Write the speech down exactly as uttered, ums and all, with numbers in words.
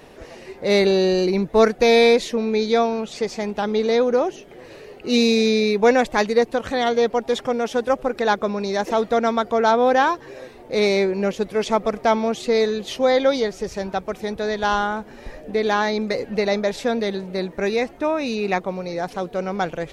El importe es un millón sesenta mil euros y bueno, está el director general de deportes con nosotros porque la comunidad autónoma colabora. Eh, nosotros aportamos el suelo y el sesenta por ciento de la, de la, de la inversión del, del proyecto y la comunidad autónoma el resto.